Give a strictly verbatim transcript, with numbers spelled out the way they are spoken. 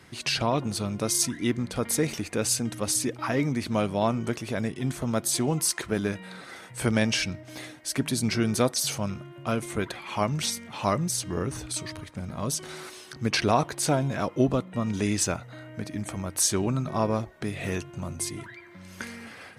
nicht schaden, sondern dass sie eben tatsächlich das sind, was sie eigentlich mal waren, wirklich eine Informationsquelle für Menschen. Es gibt diesen schönen Satz von Alfred Harms, Harmsworth, so spricht man ihn aus: Mit Schlagzeilen erobert man Leser, mit Informationen aber behält man sie.